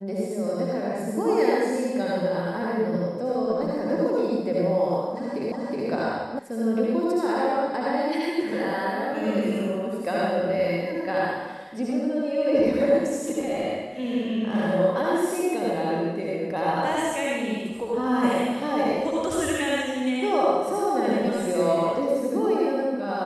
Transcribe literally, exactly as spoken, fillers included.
ですよ。だからすごい安心感があるのと、なんかどこに行っても、なんていう、なんていうか、その旅行中は洗えないから洗い水を使うので、なんか自分の匂いがして、うん、あの安心感があるっていうか、確かにこう、はい、はい、ほっとする感じね。そう、そうなんですよ。ですごいなんか